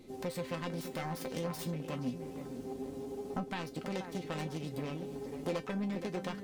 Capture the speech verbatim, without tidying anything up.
peut se faire à distance et en simultané. On passe du collectif à l'individuel, de la communauté de quartier